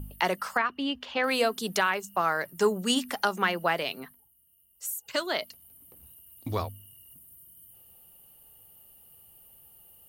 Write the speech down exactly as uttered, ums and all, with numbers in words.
at a crappy karaoke dive bar the week of my wedding. Spill it. Well,